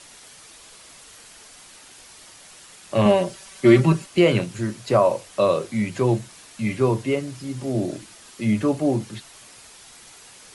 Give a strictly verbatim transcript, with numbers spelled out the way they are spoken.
嗯，有一部电影不是叫呃宇宙宇宙编辑部宇宙部